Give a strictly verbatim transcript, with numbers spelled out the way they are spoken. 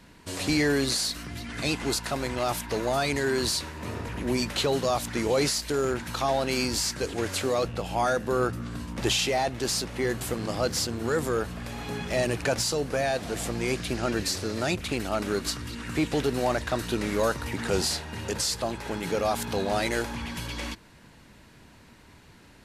Piers, paint was coming off the liners. We killed off the oyster colonies that were throughout the harbor. The shad disappeared from the Hudson River, and it got so bad that from the eighteen hundreds to the nineteen hundreds, people didn't want to come to New York because it stunk when you got off the liner.